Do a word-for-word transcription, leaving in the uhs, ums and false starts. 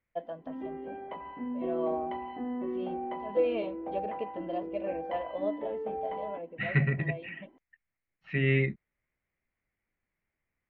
a tanta gente. Pero, pues sí, chance, yo creo que tendrás que regresar otra vez a Italia para que puedas estar ahí. Sí,